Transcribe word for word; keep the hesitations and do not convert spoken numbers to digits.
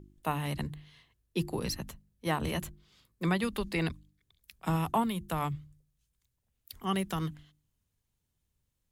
tämä heidän ikuiset jäljet. Ja mä jututin ää, Anitaa, Anitan